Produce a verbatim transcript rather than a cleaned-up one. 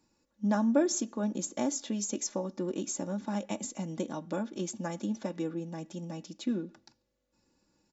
Number sequence is S three six four two eight seven five X and date of birth is nineteen February nineteen ninety-two.